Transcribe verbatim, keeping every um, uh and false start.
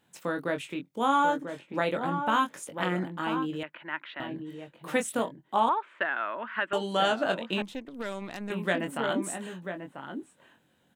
for Grub Street Blog, Grub Street Writer Blog, Unboxed, Writer and Unboxed, iMedia Connection. iMedia Connection. Crystal also has a love of ancient Rome and the Renaissance. Rome and the Renaissance.